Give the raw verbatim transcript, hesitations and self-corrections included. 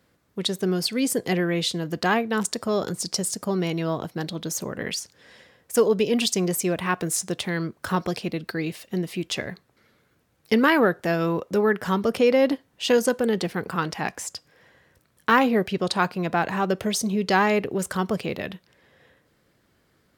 which is the most recent iteration of the Diagnostical and Statistical Manual of Mental Disorders. So it will be interesting to see what happens to the term complicated grief in the future. In my work, though, the word complicated shows up in a different context. I hear people talking about how the person who died was complicated.